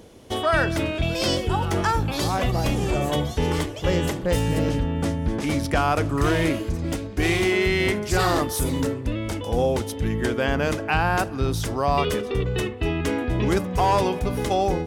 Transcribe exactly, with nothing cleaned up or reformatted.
First. Me. Oh, oh. I'd like to go. Please pick me. He's got a great big Johnson. Oh, it's bigger than an Atlas rocket. With all of the four